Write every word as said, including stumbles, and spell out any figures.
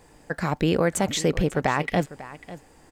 copy, or it's actually a paperback of